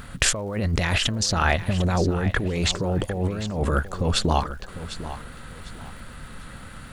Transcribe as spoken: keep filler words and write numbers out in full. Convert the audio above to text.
forward and dashed him aside, and without word to waste rolled over and over, close locked.